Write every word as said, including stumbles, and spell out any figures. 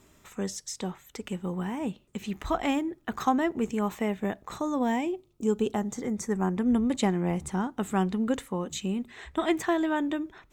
for us stuff to give away. If you put in a comment with your favourite colourway, you'll be entered into the random number generator of random good fortune. Not entirely random,